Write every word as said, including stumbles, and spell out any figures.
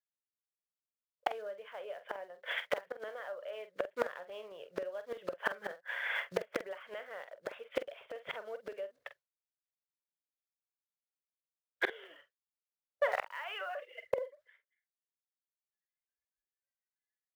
أيوه دي حقيقة فعلًا، تعرفي إن أنا أوقات باسمع أغاني بلغات مش بافهمها، بس بلحنها باحس بإحساسها موت بجد. أيوه.